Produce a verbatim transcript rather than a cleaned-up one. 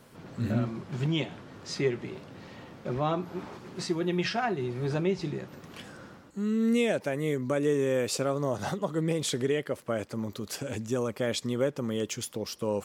угу. вне Сербии, вам сегодня мешали? Вы заметили это? Нет, они болели все равно намного меньше греков, поэтому тут дело, конечно, не в этом. И я чувствовал, что